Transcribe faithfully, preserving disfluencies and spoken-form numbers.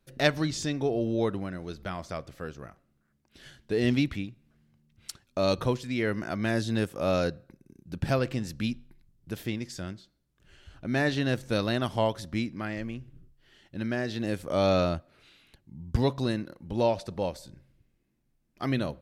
every single award winner was bounced out the first round. The M V P, uh, Coach of the Year. Imagine if uh, the Pelicans beat the Phoenix Suns. Imagine if the Atlanta Hawks beat Miami. And imagine if uh, Brooklyn lost to Boston. I mean, no,